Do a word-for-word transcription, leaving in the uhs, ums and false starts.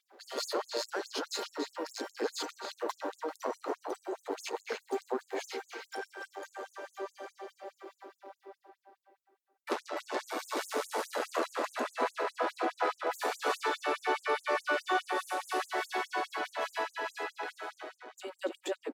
Dzień dobry,